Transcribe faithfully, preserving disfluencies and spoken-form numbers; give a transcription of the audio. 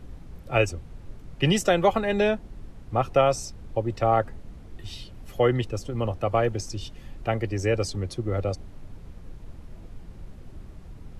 Also, genieß dein Wochenende, mach das, Hobbytag. Ich freue mich, dass du immer noch dabei bist. Ich danke dir sehr, dass du mir zugehört hast.